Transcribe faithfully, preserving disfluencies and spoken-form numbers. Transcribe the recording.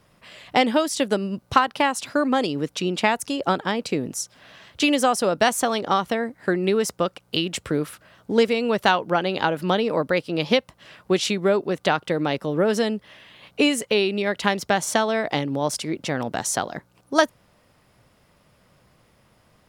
and host of the podcast Her Money with Jean Chatzky on iTunes. Jean is also a best-selling author. Her newest book, Age Proof, Living Without Running Out of Money or Breaking a Hip, which she wrote with Doctor Michael Rosen, is a New York Times bestseller and Wall Street Journal bestseller. Let's